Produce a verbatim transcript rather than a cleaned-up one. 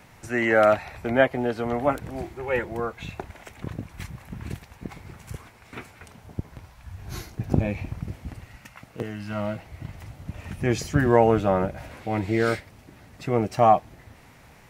The uh, the mechanism and what the way it works. Okay, is uh, there's three rollers on it. One here, two on the top,